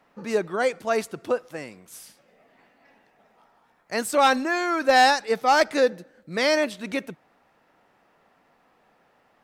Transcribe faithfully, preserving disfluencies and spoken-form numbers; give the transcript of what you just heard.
would be a great place to put things. And so I knew that if I could manage to get the